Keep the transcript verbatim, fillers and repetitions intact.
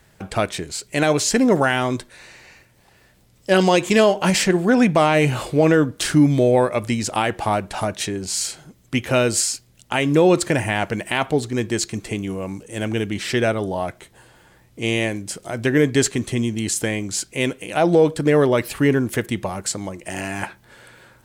touches. And I was sitting around and I'm like, you know, I should really buy one or two more of these iPod Touches because I know what's going to happen. Apple's going to discontinue them and I'm going to be shit out of luck. And they're going to discontinue these things. And I looked and they were like three hundred fifty bucks. I'm like, ah,